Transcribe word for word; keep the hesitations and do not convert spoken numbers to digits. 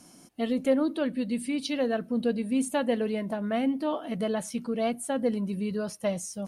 È ritenuto il più difficile dal punto di vista dell'orientamento e della sicurezza dell'individuo stesso.